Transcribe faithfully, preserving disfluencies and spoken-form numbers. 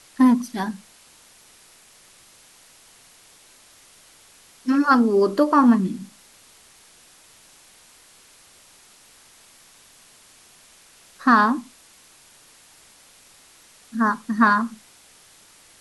अच्छा। हाँ वो तो कॉमन है। हाँ हाँ हाँ।